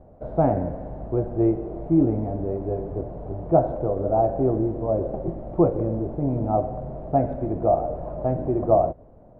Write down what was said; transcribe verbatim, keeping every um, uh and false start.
sang with the feeling and the, the, the, the gusto that I feel these boys put in the singing of Thanks Be to God. Thanks Be to God.